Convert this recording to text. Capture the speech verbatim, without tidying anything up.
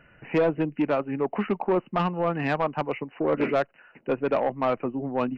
Fair sind, die da also nur Kuschelkurs machen wollen. Herr Herband haben wir schon vorher gesagt, dass wir da auch mal versuchen wollen, die